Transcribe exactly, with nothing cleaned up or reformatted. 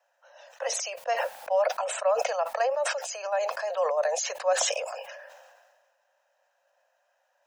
Precipe por alfronti la plej malfacilajn kaj dolorajn situaciojn.